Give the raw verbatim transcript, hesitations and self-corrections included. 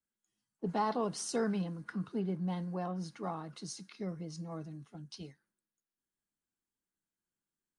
The Battle of Sirmium completed Manuel's drive to secure his northern frontier.